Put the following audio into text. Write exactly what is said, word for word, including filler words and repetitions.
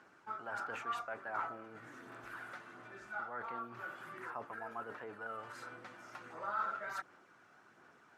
less disrespect at home, working, helping my mother pay bills.